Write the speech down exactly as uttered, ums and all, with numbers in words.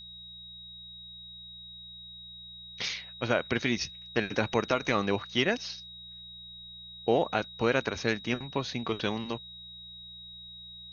O sea, ¿preferís teletransportarte a donde vos quieras o a- poder atrasar el tiempo cinco segundos?